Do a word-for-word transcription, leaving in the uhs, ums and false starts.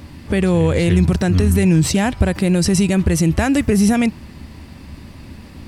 pero sí, eh, sí. lo importante mm. es denunciar para que no se sigan presentando y precisamente